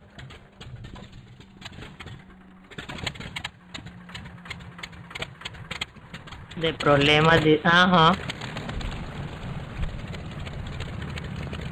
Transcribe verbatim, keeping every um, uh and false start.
de problemas de... Ajá.